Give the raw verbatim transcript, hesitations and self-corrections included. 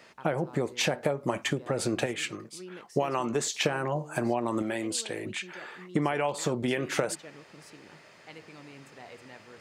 I hope you'll check out my two presentations, one on this channel and one on the main stage. You might also be interested.